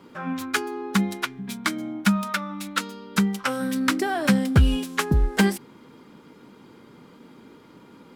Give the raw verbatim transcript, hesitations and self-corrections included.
Underneath